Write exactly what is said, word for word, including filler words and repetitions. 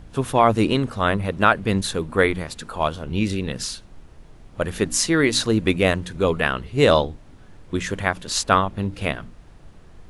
So far the incline had not been so great as to cause uneasiness, but if it seriously began to go downhill, we should have to stop and camp.